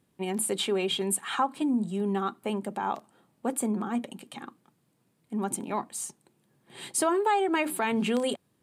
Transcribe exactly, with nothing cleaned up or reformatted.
finance situations, how can you not think about what's in my bank account and what's in yours? So I invited my friend Julie